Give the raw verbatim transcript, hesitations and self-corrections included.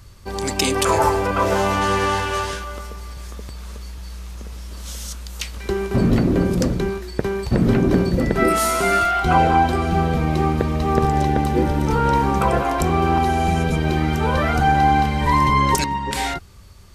the game title.